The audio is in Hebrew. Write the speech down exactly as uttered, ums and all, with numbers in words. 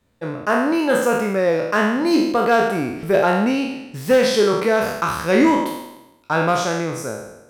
אני נסעתי מהר, אני פגעתי, ואני זה שלוקח אחריות על מה שאני עושה.